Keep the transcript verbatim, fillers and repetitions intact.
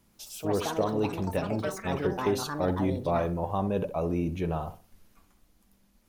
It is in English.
were strongly condemned, and her case argued by Mohammad Ali Jinnah.